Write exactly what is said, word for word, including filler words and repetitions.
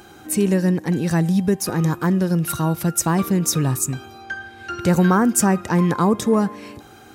Erzählerin an ihrer Liebe zu einer anderen Frau verzweifeln zu lassen. Der Roman zeigt einen Autor,